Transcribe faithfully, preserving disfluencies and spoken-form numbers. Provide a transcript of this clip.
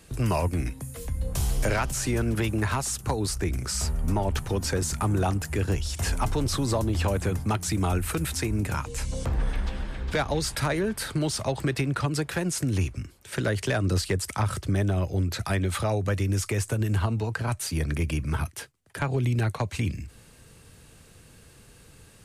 Guten Morgen. Razzien wegen Hasspostings. Mordprozess am Landgericht. Ab und zu sonnig heute, maximal fünfzehn Grad. Wer austeilt, muss auch mit den Konsequenzen leben. Vielleicht lernen das jetzt acht Männer und eine Frau, bei denen es gestern in Hamburg Razzien gegeben hat. Carolina Kopplin.